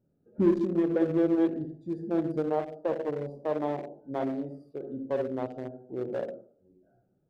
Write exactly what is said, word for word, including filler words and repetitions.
Jeśli nie będziemy ich cisnąć zanadto, pozostaną na miejscu i pod naszym wpływem.